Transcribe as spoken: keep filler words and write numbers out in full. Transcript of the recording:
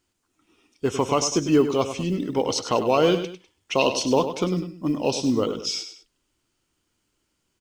Er verfasste Biografien über Oscar Wilde, Charles Laughton und Orson Welles.